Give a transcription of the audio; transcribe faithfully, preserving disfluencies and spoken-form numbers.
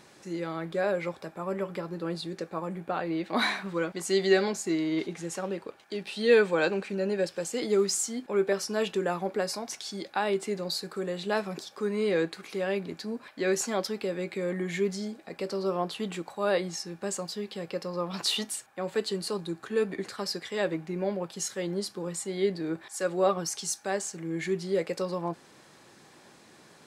C'est un gars, genre t'as pas le droit de le regarder dans les yeux, t'as pas le droit de lui parler, enfin voilà. Mais c'est évidemment c'est exacerbé quoi. Et puis euh, voilà, donc une année va se passer. Il y a aussi le personnage de la remplaçante qui a été dans ce collège là, enfin qui connaît euh, toutes les règles et tout. Il y a aussi un truc avec euh, le jeudi à quatorze heures vingt-huit je crois, il se passe un truc à quatorze heures vingt-huit. Et en fait il y a une sorte de club ultra secret avec des membres qui se réunissent pour essayer de savoir ce qui se passe le jeudi à quatorze heures vingt-huit.